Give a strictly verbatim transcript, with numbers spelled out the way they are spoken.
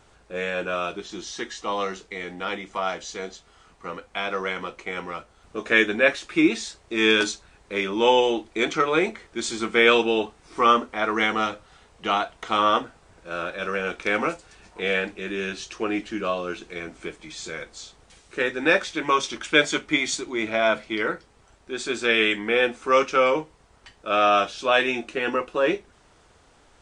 and uh, this is six dollars and ninety-five cents from Adorama Camera. Okay, the next piece is a Lowell Interlink. This is available from Adorama dot com, uh, Adorama Camera, and it is twenty-two dollars and fifty cents. Okay, the next and most expensive piece that we have here, this is a Manfrotto uh, sliding camera plate.